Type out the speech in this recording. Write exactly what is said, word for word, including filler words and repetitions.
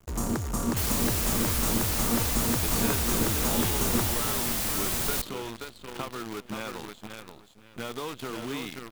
Covered with nettles. Now those are weeds.